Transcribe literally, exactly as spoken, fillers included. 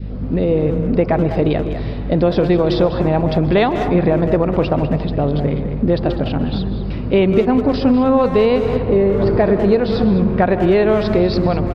de, de carnicería. Entonces os digo, eso genera mucho empleo y realmente bueno, pues estamos necesitados de, de estas personas. Eh, empieza un curso nuevo de eh, carretilleros, carretilleros, que es bueno